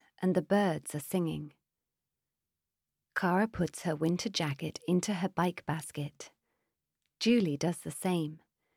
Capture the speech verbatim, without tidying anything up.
and the birds are singing. Kara puts her winter jacket into her bike basket. Julie does the same,